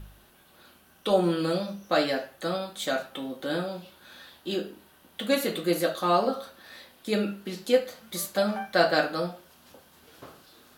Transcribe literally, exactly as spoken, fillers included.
томның, баяттың, чартудың. И түгезе-түгезе қалық, кем білтет пистың тадардың